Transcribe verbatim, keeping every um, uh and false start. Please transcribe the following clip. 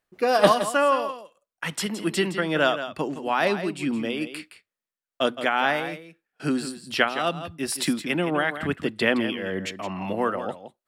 Good. Also, I didn't. We didn't bring it up. But why would you make a guy whose job is to interact with the demiurge a mortal?